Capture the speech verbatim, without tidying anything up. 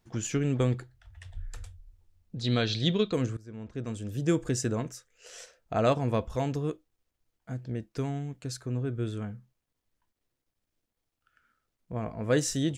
Du coup, sur une banque d'images libres, comme je vous ai montré dans une vidéo précédente. Alors, on va prendre, admettons, qu'est-ce qu'on aurait besoin? Voilà, on va essayer